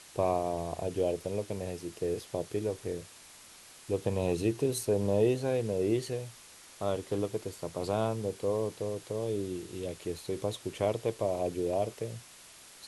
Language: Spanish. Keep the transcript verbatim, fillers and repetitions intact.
para ayudarte en lo que necesites, papi, lo que, lo que necesites, usted me avisa y me dice, a ver qué es lo que te está pasando, todo, todo, todo, y, y aquí estoy para escucharte, para ayudarte.